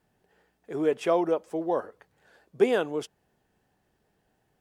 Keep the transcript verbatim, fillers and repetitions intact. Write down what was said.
who had showed up for work. Ben was